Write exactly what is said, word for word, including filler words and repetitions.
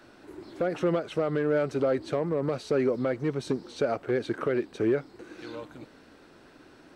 Thanks very much for having me around today, Tom. I must say you've got a magnificent setup here. It's a credit to you. You're welcome.